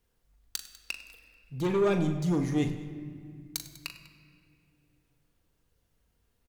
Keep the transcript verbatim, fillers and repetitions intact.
Jelua nin diyo jue.